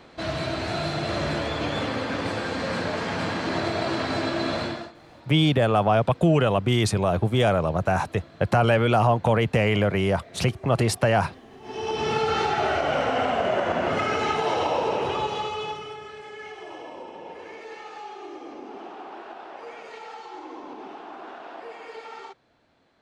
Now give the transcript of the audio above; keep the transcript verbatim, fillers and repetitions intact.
viidellä vai jopa kuudella biisillä on joku vieraileva tähti. Ja tällä levyllä on Corey Tayloria ja Slipknotista ja